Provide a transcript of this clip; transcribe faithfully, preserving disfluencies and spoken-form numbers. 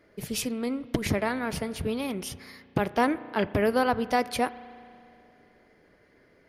difícilment pujaran els anys vinents. Per tant, el preu de l'habitatge